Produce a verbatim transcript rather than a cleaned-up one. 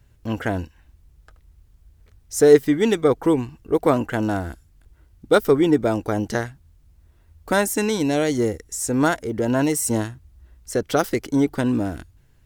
nkran. Sɛ efi Winneba kurom rekɔ nkran a, bɛfa Winneba nkwanta. Kwansi ne nyinara yɛ sema aduanan ne sia sɛ traffic nyi kwan ma